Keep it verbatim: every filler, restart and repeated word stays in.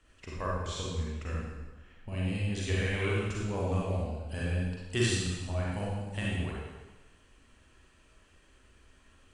The park was suddenly turned. My name is getting a little too well known, and it isn't my own anyway.